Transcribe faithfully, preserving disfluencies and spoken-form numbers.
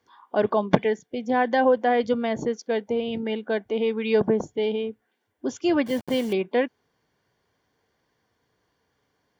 और कंप्यूटर्स पे ज़्यादा होता है जो मैसेज करते हैं, ईमेल करते हैं, वीडियो भेजते हैं, उसकी वजह से लेटर